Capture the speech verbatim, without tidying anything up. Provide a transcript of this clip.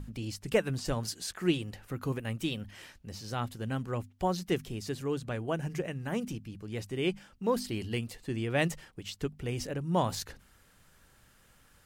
days to get themselves screened for COVID nineteen. This is after the number of positive cases rose by one hundred ninety people yesterday, mostly linked to the event, which took place at a mosque.